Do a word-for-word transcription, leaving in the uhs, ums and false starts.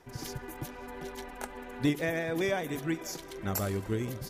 The air where I dey breathe, now by your grace.